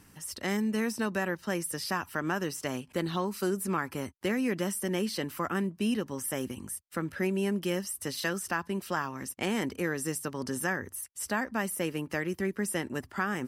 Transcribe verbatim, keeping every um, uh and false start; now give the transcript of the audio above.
And there's no better place to shop for Mother's Day than Whole Foods Market. They're your destination for unbeatable savings, from premium gifts to show-stopping flowers and irresistible desserts. Start by saving thirty-three percent with Prime